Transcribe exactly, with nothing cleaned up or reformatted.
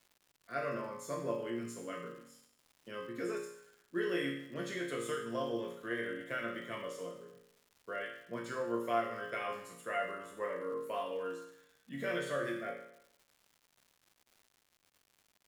I don't know, on some level, even celebrities. You know, because it's really, once you get to a certain level of creator, you kind of become a celebrity, right? Once you're over five hundred thousand subscribers, whatever, followers, you kind of start hitting that.